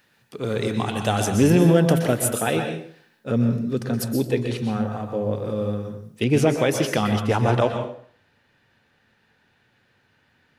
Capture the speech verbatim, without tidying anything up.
äh, eben alle da sind. Wir sind im Moment auf Platz drei. Ähm, wird ganz gut, denke ich mal. Aber äh, wie gesagt, weiß ich gar nicht. Die haben halt auch